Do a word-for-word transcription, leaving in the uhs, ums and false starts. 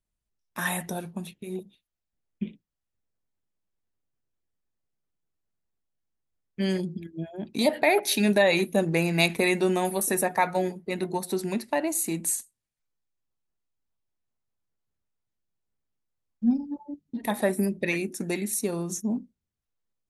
Ai, adoro pão de queijo. Uhum. E é pertinho daí também, né? Querendo ou não, vocês acabam tendo gostos muito parecidos. Hum, cafezinho preto, delicioso.